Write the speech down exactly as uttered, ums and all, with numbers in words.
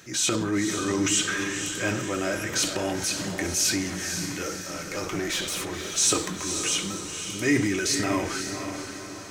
The summary arose, and when I expand, you can see the uh, calculations for the subgroups. Maybe let's now